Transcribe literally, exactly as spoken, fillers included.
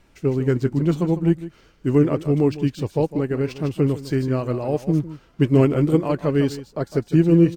für die ganze Bundesrepublik. Wir wollen Atomausstieg sofort. Neckar-Westheim soll noch zehn Jahre laufen. Mit neun anderen A K Ws akzeptieren wir nicht.